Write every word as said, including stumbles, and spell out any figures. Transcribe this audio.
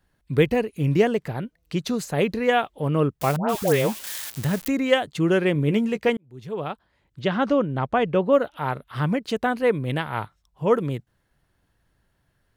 Better India ᱞᱮᱠᱟᱱ ᱠᱤᱪᱷᱩ ᱥᱟᱭᱤᱴ ᱨᱮᱭᱟᱜ ᱚᱱᱚᱞ ᱯᱟᱲᱦᱟᱣ ᱛᱟᱭᱚᱢ ᱫᱷᱟᱹᱨᱛᱤ ᱨᱮᱭᱟᱜ ᱪᱩᱲᱟᱹ ᱨᱮ ᱢᱤᱱᱟᱹᱧ ᱞᱮᱠᱟᱧ ᱵᱩᱡᱷᱟᱹᱣᱟ, ᱡᱟᱦᱟᱸ ᱫᱚ ᱱᱟᱯᱟᱭ ᱰᱚᱜᱚᱨ ᱟᱨ ᱦᱟᱢᱮᱴ ᱪᱮᱛᱟᱱ ᱨᱮ ᱢᱮᱱᱟᱜᱼᱟ ᱾ (ᱦᱚᱲ ᱢᱤᱫ)